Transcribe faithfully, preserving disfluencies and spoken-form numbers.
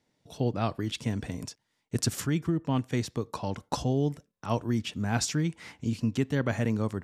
cold outreach campaigns. It's a free group on Facebook called Cold Outreach Mastery, and you can get there by heading over